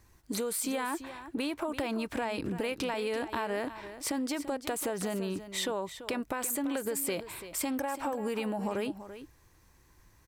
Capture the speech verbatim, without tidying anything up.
ज'शीआ बे फावथायनिफ्राय ब्रेक लायो आरो सन्जीव भट्टाचार्यनि श' केम्पासजों लोगोसे सेंग्रा फावगिरि महरै